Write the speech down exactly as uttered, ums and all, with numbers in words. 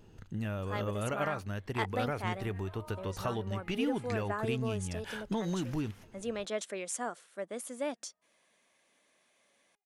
разное треб... разные требуют вот этот вот холодный период для укоренения. Ну, мы будем...